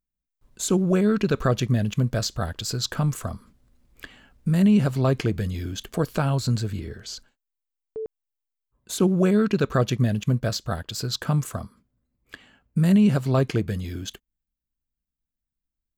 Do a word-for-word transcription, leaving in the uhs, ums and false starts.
So where do the project management best practices come from? Many have likely been used for thousands of years. So where do the project management best practices come from? Many have likely been used